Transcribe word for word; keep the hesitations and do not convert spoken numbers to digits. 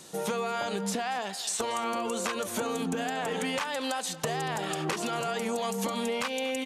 Feel like unattached. Somehow I was in a feeling bad. Baby, I am not your dad. It's not all you want from me.